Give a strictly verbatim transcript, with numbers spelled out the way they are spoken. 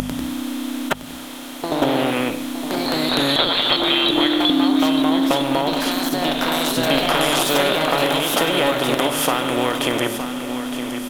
Fun working with